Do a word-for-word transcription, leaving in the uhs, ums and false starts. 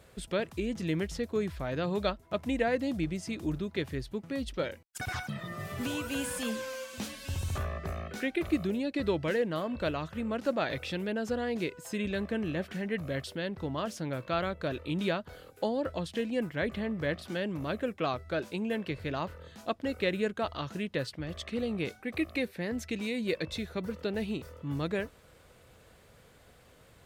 उस पर age limit से कोई फायदा होगा? अपनी राय दें बीबीसी उर्दू के फेसबुक पेज पर। बीबीसी क्रिकेट की दुनिया के दो बड़े नाम कल आखिरी मर्तबा एक्शन में नजर आएंगे। Sri Lankan left handed batsman Kumar Sangakkara कल इंडिया और Australian right hand batsman Michael Clarke कल इंग्लैंड के खिलाफ अपने कैरियर का आखिरी टेस्ट मैच खेलेंगे। क्रिकेट के फैंस के लिए ये अच्छी खबर तो नहीं, मगर